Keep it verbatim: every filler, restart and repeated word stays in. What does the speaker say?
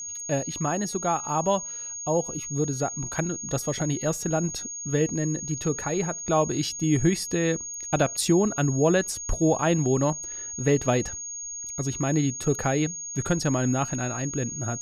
Äh, ich meine sogar aber auch, ich würde sagen, man kann das wahrscheinlich erste Land Welt nennen, die Türkei hat, glaube ich, die höchste Adaption an Wallets pro Einwohner weltweit. Also ich meine, die Türkei, wir können es ja mal im Nachhinein einblenden, hat